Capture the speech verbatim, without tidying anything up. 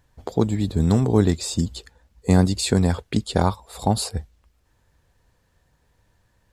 Il a produit de nombreux lexiques et un dictionnaire picard français.